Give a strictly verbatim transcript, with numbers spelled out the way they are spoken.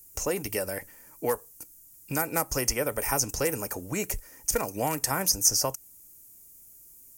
played together, or not not played together, but hasn't played in like a week. It's been a long time since the Celtics.